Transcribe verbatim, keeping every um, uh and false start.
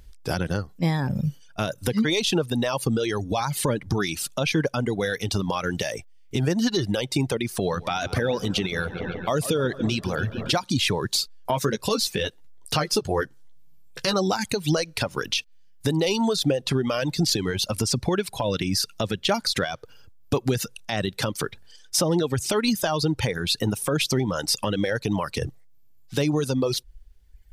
I don't know. Yeah. Uh, the creation of the now familiar Y-front brief ushered underwear into the modern day. Invented in nineteen thirty-four by apparel engineer Arthur Niebler, jockey shorts offered a close fit, tight support, and a lack of leg coverage. The name was meant to remind consumers of the supportive qualities of a jockstrap, but with added comfort. Selling over thirty thousand pairs in the first three months on American market, they were the most